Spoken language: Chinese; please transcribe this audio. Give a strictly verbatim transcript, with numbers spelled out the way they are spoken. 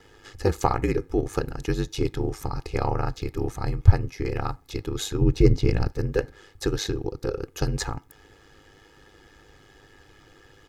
在法律的部分啊，就是解读法条啦、解读法院判决啦、解读实务见解啦等等，这个是我的专长。